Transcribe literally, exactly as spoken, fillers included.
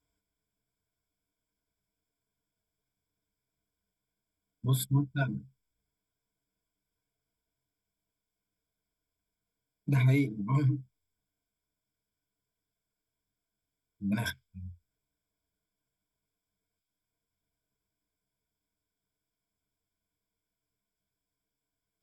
بص مثلا، ده حقيقي. ربنا يخليك.